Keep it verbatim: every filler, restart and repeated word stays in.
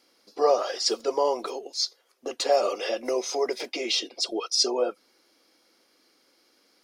Surprise of the Mongols, the town had no fortifications whatsoever.